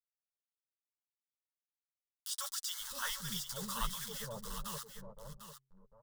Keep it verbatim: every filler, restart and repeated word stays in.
一口にハイブリッドカードルゲームカード。